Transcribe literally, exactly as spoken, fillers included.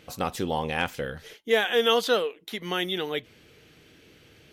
It's not too long after. Yeah, and also keep in mind, you know, like